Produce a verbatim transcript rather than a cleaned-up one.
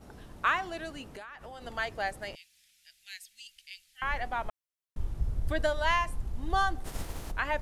I literally got on the mic last night, last week, and cried about my. For the last month, I have